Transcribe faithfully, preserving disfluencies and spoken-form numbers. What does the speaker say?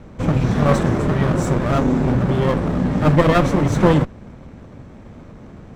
Fantastic for you, so that would be it. I've got absolutely straight